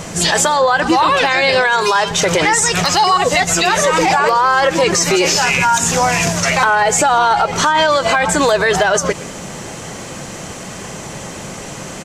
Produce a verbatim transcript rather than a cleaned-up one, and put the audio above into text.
I saw a lot of people carrying around live chickens. I saw a lot of pig's feet. A lot of pig's feet. Uh, I saw a pile of hearts and livers. That was pretty